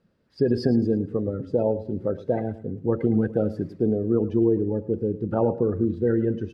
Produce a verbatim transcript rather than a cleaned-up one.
citizens and from ourselves and for our staff and working with us. It's been a real joy to work with a developer who's very interested